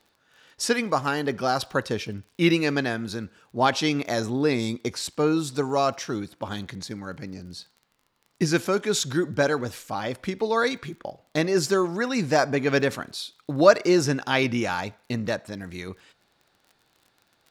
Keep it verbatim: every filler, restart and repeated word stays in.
Sitting behind a glass partition, eating M and M's and watching as Ling exposed the raw truth behind consumer opinions. Is a focus group better with five people or eight people? And is there really that big of a difference? What is an I D I, in-depth interview?